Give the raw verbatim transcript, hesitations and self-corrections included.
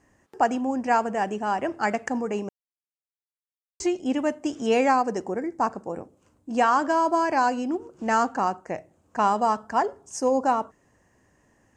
பதிமூன்றாவது அதிகாரம் அடக்கமுடைமை இருபத்தி ஏழாவது குறள் பார்க்க போறோம். யாகாவாராயினும் நா காக்க காவாக்கால் சோகா